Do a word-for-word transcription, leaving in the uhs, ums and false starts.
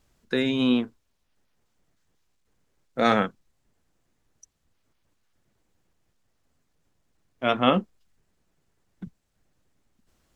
Tem. Ah, aham.